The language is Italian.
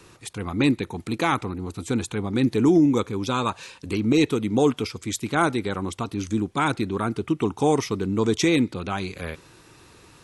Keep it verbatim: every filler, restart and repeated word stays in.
estremamente complicato, una dimostrazione estremamente lunga che usava dei metodi molto sofisticati che erano stati sviluppati durante tutto il corso del Novecento dai eh,